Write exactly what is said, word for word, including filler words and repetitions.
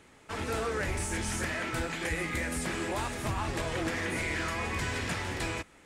The racist and the bigots who are following him.